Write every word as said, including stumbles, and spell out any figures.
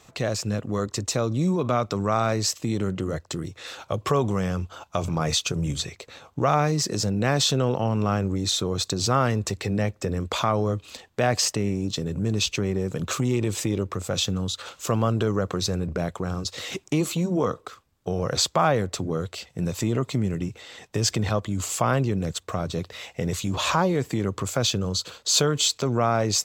Podcast Network to tell you about the Rise Theater Directory, a program of Maestra Music. Rise is a national online resource designed to connect and empower backstage and administrative and creative theater professionals from underrepresented backgrounds. If you work or aspire to work in the theater community, this can help you find your next project. And if you hire theater professionals, search the Rise